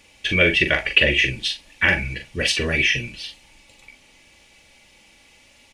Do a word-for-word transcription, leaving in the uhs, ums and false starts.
automotive applications, and restorations.